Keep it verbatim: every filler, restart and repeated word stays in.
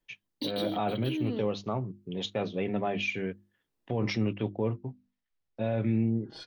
eh, armas no teu arsenal, neste caso ainda mais eh, pontos no teu corpo, ahm,